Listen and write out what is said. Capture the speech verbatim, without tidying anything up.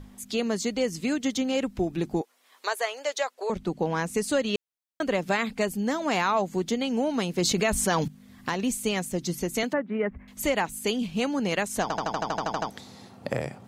esquemas de desvio de dinheiro público. Mas ainda de acordo com a assessoria, André Vargas não é alvo de nenhuma investigação. A licença de sessenta dias será sem remuneração. É.